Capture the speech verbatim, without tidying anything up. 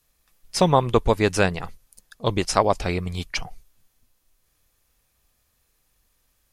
— Co mam do powiedzenia — obiecała tajemniczo.